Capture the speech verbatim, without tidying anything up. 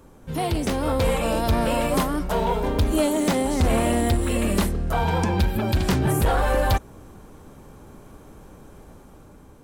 Pain is over. Yeah. My sorrow.